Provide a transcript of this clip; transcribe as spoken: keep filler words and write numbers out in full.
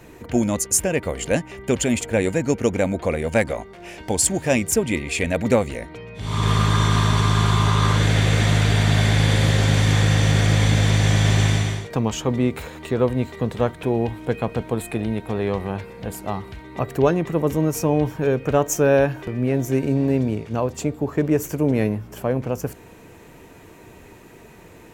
Północ Stare Koźle to część Krajowego Programu Kolejowego. Posłuchaj, co dzieje się na budowie. Tomasz Hobik, kierownik kontraktu P K P Polskie Linie Kolejowe S A Aktualnie prowadzone są prace między innymi na odcinku Chybie-Strumień. Trwają prace w